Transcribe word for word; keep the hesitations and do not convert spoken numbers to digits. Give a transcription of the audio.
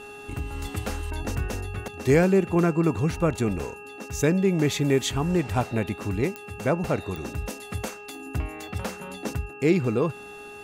দেয়ালের কোণাগুলো ঘষবার জন্য স্যান্ডিং মেশিনের সামনের ঢাকনাটি খুলে ব্যবহার করুন। এই হলো